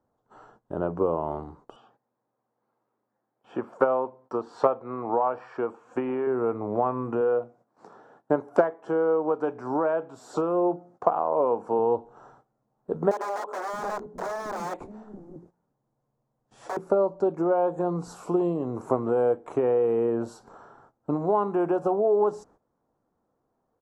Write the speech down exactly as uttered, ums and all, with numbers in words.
in her bones. She felt the sudden rush of fear and wonder infect her with a dread so powerful it made her look around back. She felt the dragons fleeing from their caves and wondered if the war was